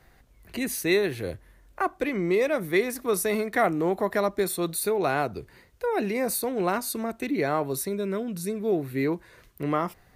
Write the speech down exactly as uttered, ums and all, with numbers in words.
Que seja a primeira vez que você reencarnou com aquela pessoa do seu lado. Então ali é só um laço material, você ainda não desenvolveu uma